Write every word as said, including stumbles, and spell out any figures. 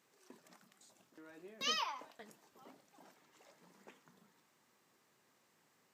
Right here. Yeah.